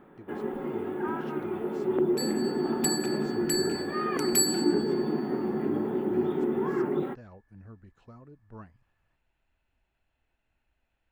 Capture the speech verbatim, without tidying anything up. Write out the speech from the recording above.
It was plain that she did not see it. Also plain that she was in her midst with some doubt in her beclouded brain.